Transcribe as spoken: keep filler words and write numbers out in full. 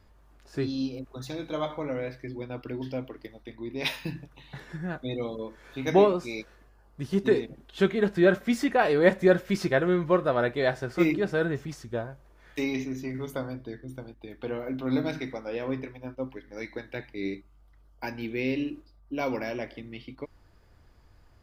Sí. Y en cuestión de trabajo, la verdad es que es buena pregunta porque no tengo idea. Pero fíjate Vos que... dijiste, eh, yo quiero estudiar física y voy a estudiar física, no me importa para qué voy a hacer, solo sí, quiero saber de física. Sí, sí, sí, justamente, justamente. Pero el problema es que cuando ya voy terminando, pues me doy cuenta que a nivel laboral aquí en México,